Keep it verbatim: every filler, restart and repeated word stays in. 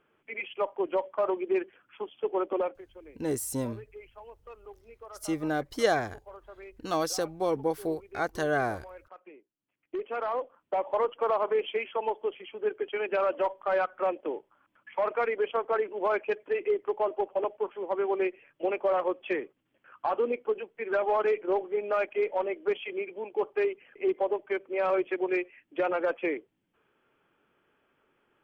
তিরিশ লক্ষ যক্ষা রোগীদের সুস্থ করে তোলার পেছনে এই সমস্ত লগ্নি করা স্টিভনা পিয়া নশে বল বফো আতারা এছাড়াও তা খরচ করা হবে সেই সমস্ত শিশুদের পেছনে যারা যক্ষায় আক্রান্ত। সরকারি বেসরকারি উভয় ক্ষেত্রে এই প্রকল্প ফলপ্রসূ হবে বলে মনে করা হচ্ছে। আধুনিক প্রযুক্তির ব্যবহারে রোগ নির্ণয়কে অনেক বেশি নির্ভুল করতেই এই পদক্ষেপ নেওয়া হয়েছে বলে জানা গেছে।